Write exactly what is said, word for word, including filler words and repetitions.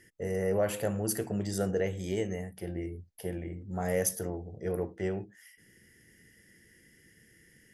É, eu acho que a música, como diz André Rieu, né, aquele, aquele maestro europeu,